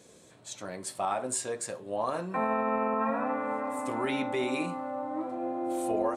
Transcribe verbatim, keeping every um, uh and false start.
Strings five and six at one, three B, four